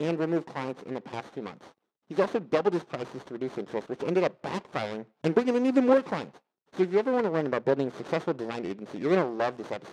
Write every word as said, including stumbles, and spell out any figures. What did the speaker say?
and remove clients in the past two months. He's also doubled his prices to reduce interest, which ended up backfiring and bringing in even more clients. So if you ever want to learn about building a successful design agency, you're going to love this episode.